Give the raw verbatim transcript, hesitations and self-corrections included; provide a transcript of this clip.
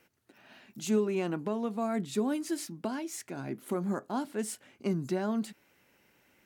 Juliana Bolivar joins us by Skype from her office in downtown